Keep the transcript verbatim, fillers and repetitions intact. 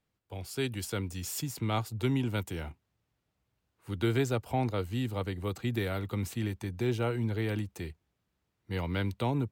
Pensée du samedi six mars deux mille vingt et un. Vous devez apprendre à vivre avec votre idéal comme s'il était déjà une réalité, mais en même temps ne